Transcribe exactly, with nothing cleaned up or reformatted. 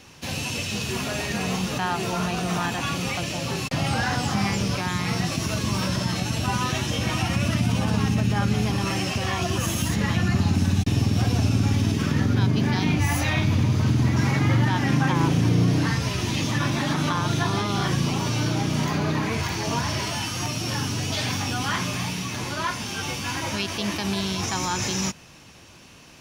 Tao may dumarating pagkakas. Ayan guys. Madami na naman guys. Madami guys. Madami tao. Nakakapon. Waiting kami tawagin